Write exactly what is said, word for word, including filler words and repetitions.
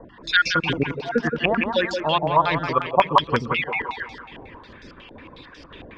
Session will be placed online for the public to view.